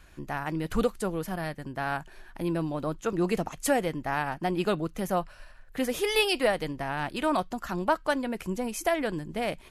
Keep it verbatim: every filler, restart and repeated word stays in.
된다. 아니면 도덕적으로 살아야 된다. 아니면 뭐 너 좀 여기 더 맞춰야 된다. 난 이걸 못해서 그래서 힐링이 돼야 된다. 이런 어떤 강박관념에 굉장히 시달렸는데